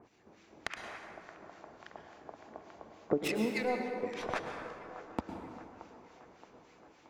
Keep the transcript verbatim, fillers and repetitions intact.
Почему не работает?